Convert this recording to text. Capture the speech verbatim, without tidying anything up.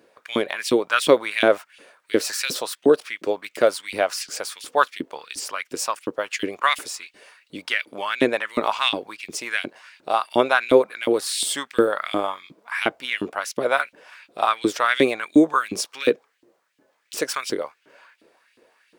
point. And so that's why we have we have successful sports people, because we have successful sports people. It's like the self-perpetuating prophecy. You get one, and then everyone, aha, we can see that. Uh, on that note, and I was super um, happy and impressed by that. Uh, I was driving in an Uber in Split six months ago.